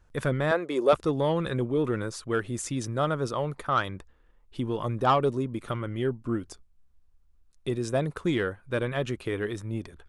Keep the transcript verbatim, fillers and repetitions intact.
If a man be left alone in a wilderness where he sees none of his own kind, he will undoubtedly become a mere brute. It is then clear that an educator is needed.